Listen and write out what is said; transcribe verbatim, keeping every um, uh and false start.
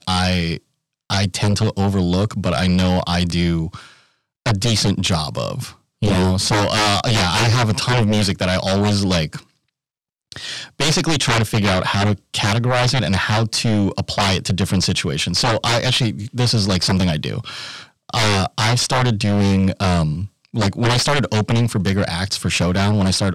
I I tend to overlook, but I know I do a decent job of. You yeah. know, so uh, yeah, I have a ton of music that I always like. Basically, try to figure out how to categorize it and how to apply it to different situations. So I actually, this is like something I do. Uh, I started doing. Um, Like, when I started opening for bigger acts for Showdown, when I started